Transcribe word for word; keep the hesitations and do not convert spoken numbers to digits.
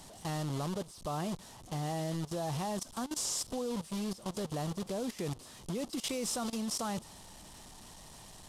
and Lambert's Bay, and uh, has unspoiled views of the Atlantic Ocean. Here to share some insight